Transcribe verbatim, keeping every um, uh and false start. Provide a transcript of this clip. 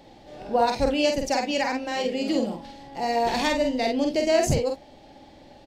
وحرية التعبير عما يريدونه. هذا المنتدى سيوفر